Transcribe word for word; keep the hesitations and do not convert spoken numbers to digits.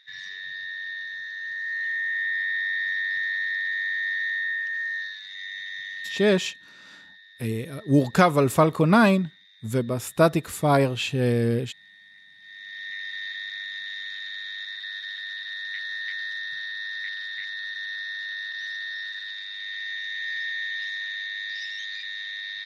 שש, הוא הורכב על פלקון תשע, ובסטטיק פייר ש...